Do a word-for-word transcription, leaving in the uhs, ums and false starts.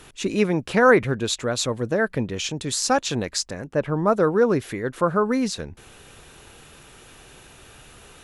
She even carried her distress over their condition to such an extent that her mother really feared for her reason.